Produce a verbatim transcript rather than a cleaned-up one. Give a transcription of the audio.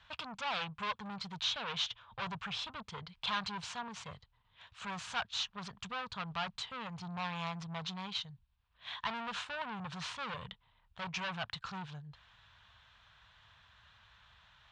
Nick and Day brought them into the cherished, or the prohibited, county of Somerset, for as such was it dwelt on by turns in Marianne's imagination, and in the forenoon of the third they drove up to Cleveland.